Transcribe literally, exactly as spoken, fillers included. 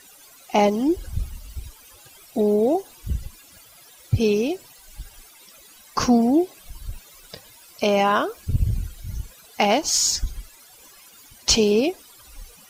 N O P Q R S T